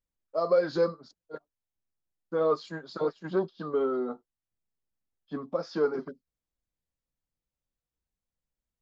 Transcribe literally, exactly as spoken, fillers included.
Ah bah j'aime, c'est un, su- c'est un sujet qui me, qui me passionne, effectivement.